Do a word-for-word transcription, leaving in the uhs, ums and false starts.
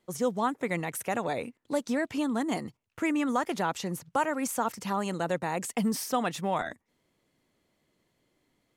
you'll want for your next getaway, like European linen, premium luggage options, buttery soft Italian leather bags, and so much more.